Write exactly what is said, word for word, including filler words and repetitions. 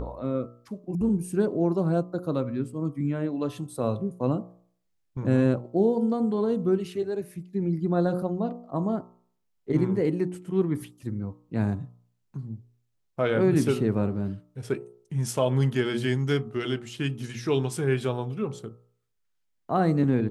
Eee, çok uzun bir süre orada hayatta kalabiliyor. Sonra dünyaya ulaşım sağlıyor falan. Hı hı. Eee, o ondan dolayı böyle şeylere fikrim, ilgim, alakam var ama Hı. elimde elle tutulur bir fikrim yok yani. Hı. Ha yani Öyle bir mesela, şey var ben. mesela insanlığın geleceğinde böyle bir şeye girişi olması heyecanlandırıyor mu seni? Aynen öyle.